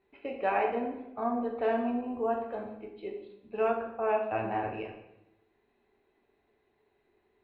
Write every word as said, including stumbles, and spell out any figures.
Guidance on determining what constitutes drug paraphernalia.